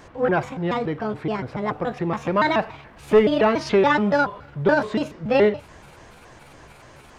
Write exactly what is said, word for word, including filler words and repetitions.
una señal de confianza. En las próximas semanas seguirán llegando dosis de